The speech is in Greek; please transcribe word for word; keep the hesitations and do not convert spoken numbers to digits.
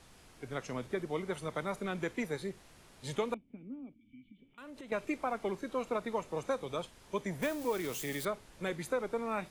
και την αξιωματική αντιπολίτευση να περνά στην αντεπίθεση, ζητώντας αν και γιατί παρακολουθεί το στρατηγός, προσθέτοντας ότι δεν μπορεί ο ΣΥΡΙΖΑ να εμπιστεύεται έναν